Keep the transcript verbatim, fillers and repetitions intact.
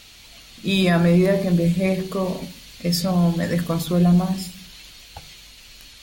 Y a medida que envejezco, eso me desconsuela más.